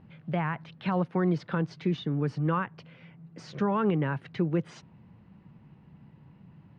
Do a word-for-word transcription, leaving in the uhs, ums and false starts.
that California's Constitution was not strong enough to withstand